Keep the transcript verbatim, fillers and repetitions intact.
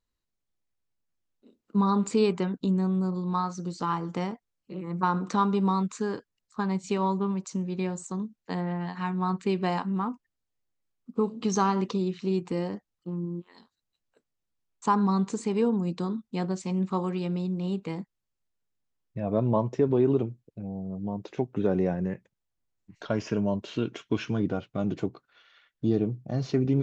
Mantı yedim, inanılmaz güzeldi. Eee, ben tam bir mantı fanatiği olduğum için biliyorsun, eee, her mantıyı beğenmem. Çok güzeldi, keyifliydi. Hmm, Sen mantı seviyor muydun? Ya da senin favori yemeğin neydi? Ya ben mantıya bayılırım. Ee, mantı çok güzel yani. Kayseri mantısı çok hoşuma gider. Ben de çok yerim. En sevdiğim